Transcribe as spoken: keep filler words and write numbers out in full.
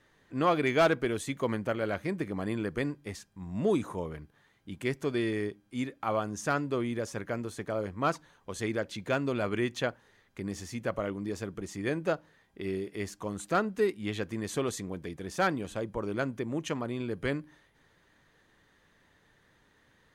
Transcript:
no agregar, pero sí comentarle a la gente que Marine Le Pen es muy joven y que esto de ir avanzando, ir acercándose cada vez más, o sea, ir achicando la brecha que necesita para algún día ser presidenta, eh, es constante, y ella tiene solo cincuenta y tres años. Hay por delante mucho Marine Le Pen.